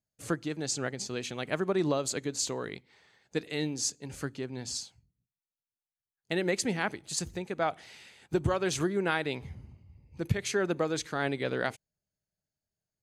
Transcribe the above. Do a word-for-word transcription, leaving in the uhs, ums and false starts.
forgiveness and reconciliation. Like, everybody loves a good story that ends in forgiveness. And it makes me happy just to think about the brothers reuniting, the picture of the brothers crying together after.